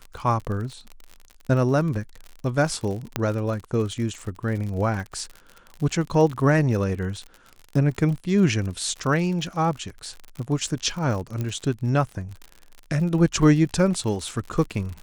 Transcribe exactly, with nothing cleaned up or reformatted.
coppers, and alembic, a vessel rather like those used for graining wax, which are called granulators, and a confusion of strange objects of which the child understood nothing, and which were utensils for cooking